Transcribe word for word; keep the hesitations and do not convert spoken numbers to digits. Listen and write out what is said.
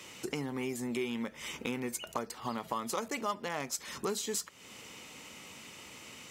an amazing game, and it's a ton of fun. So I think up next, let's just